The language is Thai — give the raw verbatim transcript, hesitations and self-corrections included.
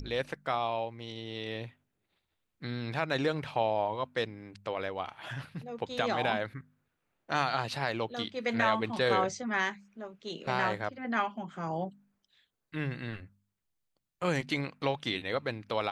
เรดสกาลมีอืมถ้าในเรื่องทอก็เป็นตัวอะไรวะ โล ผมกี้เหรอจำไม่ได้อ่าอ่าใช่โลกิโลกีเป็นในน้องของเขาอเวนเจอร์ใช่ไหมโลกิเป็ใช่นน้องครับที่เป็นน้องของเขาอืมอืมเออจริงๆโลกิเนี่ยก็เป็นตัว